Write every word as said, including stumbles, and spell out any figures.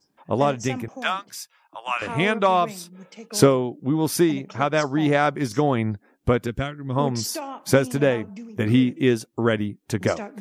a lot of dink and dunks, a lot of handoffs. So we will see how that rehab is going. But Patrick Mahomes says today that he is ready to go.